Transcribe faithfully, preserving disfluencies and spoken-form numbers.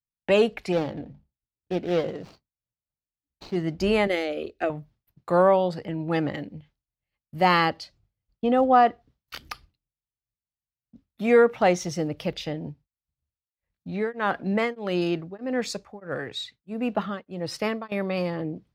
baked in it is to the D N A of girls and women that, you know what, your place is in the kitchen. You're not, men lead, women are supporters. You be behind, you know, stand by your man.